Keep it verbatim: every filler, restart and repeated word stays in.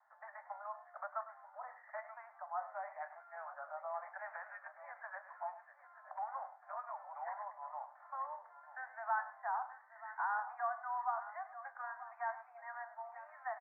Basic हम लोग मतलब पूरे सेट पे कमाल का एक एटमॉस्फेयर हो जाता था और इतने वैसे नहीं ऐसे वैसे सॉन्ग्स दोनों दोनों दोनों दोनों So this is Devansha. Uh, we all know about him because we have seen him in movies and